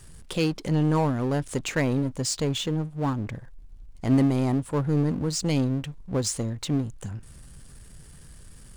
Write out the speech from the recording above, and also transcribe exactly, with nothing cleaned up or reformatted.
Kate and Honora left the train at the station of Wander, and the man for whom it was named was there to meet them.